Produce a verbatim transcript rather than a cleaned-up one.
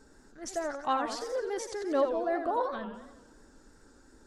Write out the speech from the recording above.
Mister Arson and Mister Noble are gone.